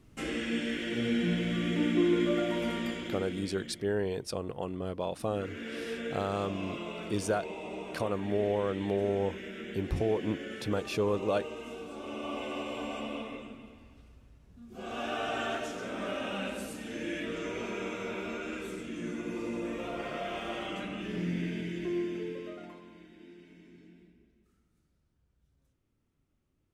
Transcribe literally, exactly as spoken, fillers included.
kind of user experience on, on mobile phone. Um, is that kind of more and more important to make sure, like,